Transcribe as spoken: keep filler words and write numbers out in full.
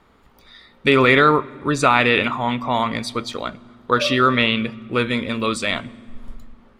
They later resided in Hong Kong and Switzerland, where she remained, living in Lausanne.